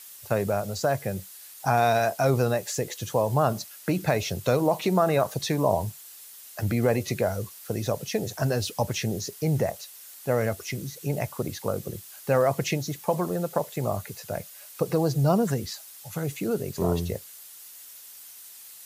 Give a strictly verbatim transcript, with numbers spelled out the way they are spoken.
I'll tell you about in a second, uh, over the next six to twelve months. Be patient. Don't lock your money up for too long, and be ready to go for these opportunities. And there's opportunities in debt. There are opportunities in equities globally. There are opportunities probably in the property market today. But there was none of these, or very few of these mm. last year.